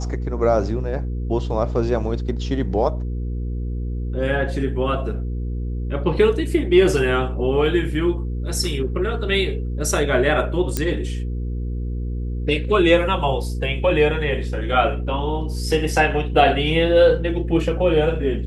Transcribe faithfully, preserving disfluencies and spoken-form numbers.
aqui no Brasil, né? O Bolsonaro fazia muito aquele tira e bota. É, tira e bota. É porque não tem firmeza, né? Ou ele viu. Assim, o problema também, essa galera, todos eles, tem coleira na mão, tem coleira neles, tá ligado? Então, se ele sai muito da linha, o nego puxa a coleira deles.